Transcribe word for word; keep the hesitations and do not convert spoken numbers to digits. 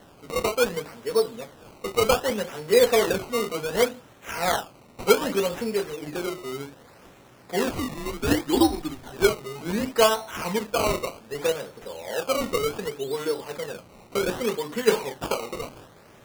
그거가 있는 단계거든요. 그거가 있는 단계에서 레슨을 보면은 다 넓은 그런 승계적 의대를 볼 수 있는데 여러분들은 달려보니까 아무리 따라가 안 되잖아요. 그죠? 그러니까 레슨을 보려고 하잖아요. 레슨을 볼 필요가 없다.